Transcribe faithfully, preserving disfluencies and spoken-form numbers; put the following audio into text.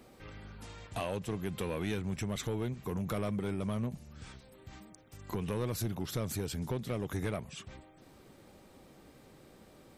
a otro que todavía es mucho más joven, con un calambre en la mano, con todas las circunstancias en contra, lo que queramos.